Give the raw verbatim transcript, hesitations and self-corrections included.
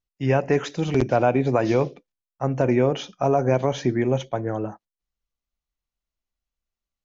Hi ha textos literaris de Llop anteriors a la Guerra Civil espanyola.